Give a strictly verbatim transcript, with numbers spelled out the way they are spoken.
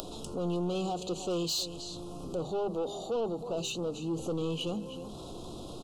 when you may have to face the horrible, horrible question of euthanasia,